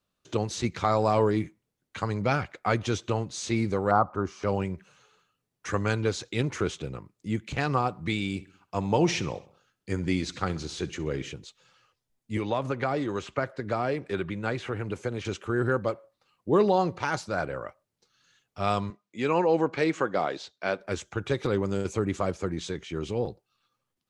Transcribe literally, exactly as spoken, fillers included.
don't see Kyle Lowry coming back. I just don't see the Raptors showing tremendous interest in him. You cannot be emotional in these kinds of situations. You love the guy, you respect the guy. It'd be nice for him to finish his career here, but we're long past that era. Um, you don't overpay for guys, at as particularly when they're thirty-five, thirty-six years old.